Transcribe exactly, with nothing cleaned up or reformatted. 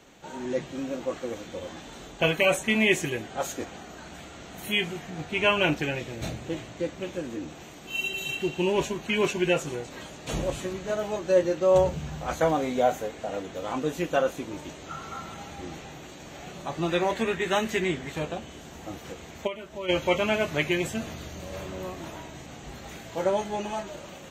ইলেকট্রিকের করতে গেছে তখন। তাদেরকে আজকে নিয়েছিলেন? আজকে। কি কি কারণে আনছিলেন এখানে? ট্রিটমেন্টের জন্য। তো কোনো কি অসুবিধা আছে? অসুবিধা বলতে যে তো আসামার ইয়ে আছে তারা ভিতরে, আমরা বলছি তারা সিকিউরিটি। আপনাদের অথরিটি জানছেন এই বিষয়টা? কয়টা নাগাদ ভাইকে গেছে? কটা বলবো অনুমান